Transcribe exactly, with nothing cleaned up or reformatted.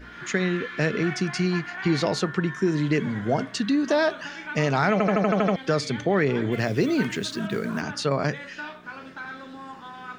Trained at A T T. He was also pretty clear that he didn't want to do that, and I don't know if Dustin Poirier would have any interest in doing that. So I,